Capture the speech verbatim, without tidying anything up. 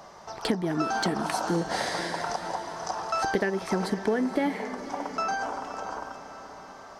Che abbiamo? Cioè, aspettate che siamo sul ponte.